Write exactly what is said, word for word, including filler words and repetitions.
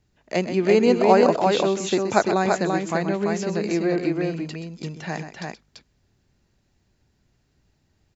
And Iranian oil officials say pipelines and refineries in the area remained intact.